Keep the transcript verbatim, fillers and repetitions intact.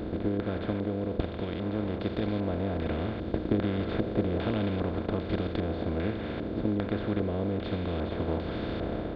우리가 존경으로 받고 인정했기 때문만이 아니라 특별히 이 책들이 하나님으로부터 비롯되었음을 성령께서 우리 마음에 증거하시고